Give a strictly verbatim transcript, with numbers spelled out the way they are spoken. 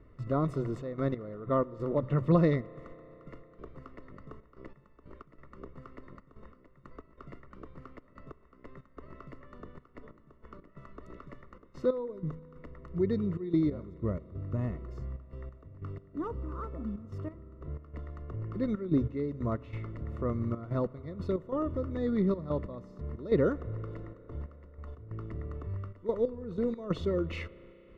The dance is the same anyway, regardless of what they're playing. So, we didn't really... Uh, that was great. Thanks. No problem, mister. We didn't really gain much from uh, helping him so far, but maybe he'll help us later. We'll resume our search